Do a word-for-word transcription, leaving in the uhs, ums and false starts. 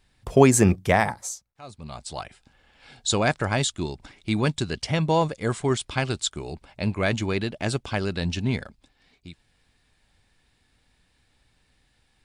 poison gas. Cosmonaut's life. So after high school, he went to the Tambov Air Force Pilot School and graduated as a pilot engineer.